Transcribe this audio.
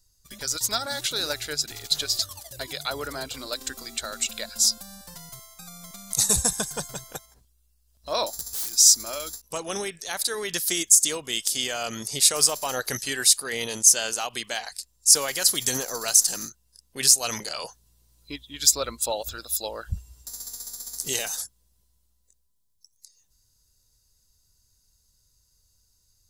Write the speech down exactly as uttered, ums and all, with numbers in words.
Because it's not actually electricity, it's just, I, get, I would imagine, electrically charged gas. Oh, he's smug. But when we, after we defeat Steelbeak, he, um, he shows up on our computer screen and says, I'll be back. So I guess we didn't arrest him. We just let him go. You, you just let him fall through the floor. Yeah.